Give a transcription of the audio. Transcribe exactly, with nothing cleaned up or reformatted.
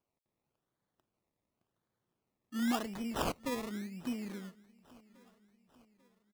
Моргенштерн, дура.